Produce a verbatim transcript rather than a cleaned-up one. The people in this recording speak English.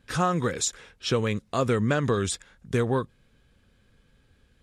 Congress, showing other members there were